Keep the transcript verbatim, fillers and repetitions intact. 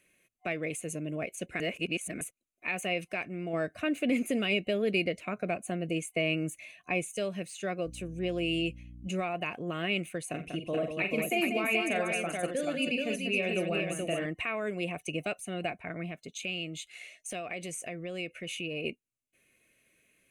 by racism and white supremacy. As I've gotten more confidence in my ability to talk about some of these things, I still have struggled to really draw that line for some people. Like, I can say why it's our responsibility because we are the ones that are in power and we have to give up some of that power and we have to change. So I just, I really appreciate